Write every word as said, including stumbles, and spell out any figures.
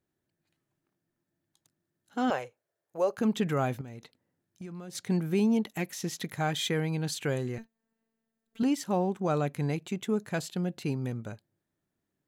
Hi, welcome to DriveMate, your most convenient access to car sharing in Australia. Please hold while I connect you to a customer team member.